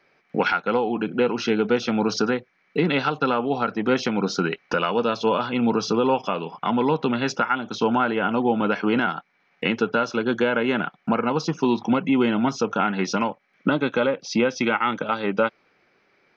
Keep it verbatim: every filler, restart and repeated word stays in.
waxa kale oo uu dhigdheer u sheegay beesha Mursade in ay hal talaabo u hartay beesha Mursade talaabadaas oo ah in Mursade loo qaado ama loo tumo heesta calanka Soomaaliya anagoo madaxweynaha inta taas laga gaarayana marnaba si fudud kuma dhiibayna mansabka aan haysano dhanka kale siyaasiga caanka ah ee